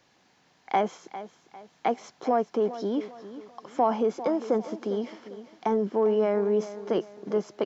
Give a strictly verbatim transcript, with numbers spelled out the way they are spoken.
as exploitative for his insensitive and voyeuristic depiction